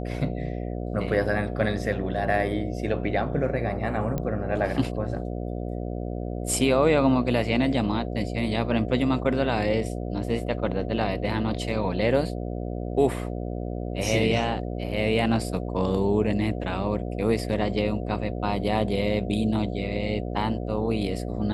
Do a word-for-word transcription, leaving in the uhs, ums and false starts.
No podía salir con el celular ahí. Si lo pillaban, pues lo regañaban a uno, pero no era la gran cosa. Sí, obvio, como que le hacían el llamado de atención y ya, por ejemplo, yo me acuerdo la vez, no sé si te acordás de la vez de esa noche de boleros, uf, ese Sí, día, ese día nos tocó duro en ese trabajo, porque uy, eso era lleve un café para allá, lleve vino, lleve tanto, uy, eso fue una